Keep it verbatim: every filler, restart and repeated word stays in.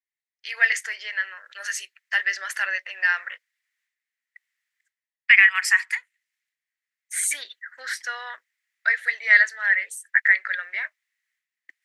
Igual estoy llena, no, no sé si tal vez más tarde tenga hambre. ¿Pero almorzaste? Sí, justo hoy fue el Día de las Madres acá en Colombia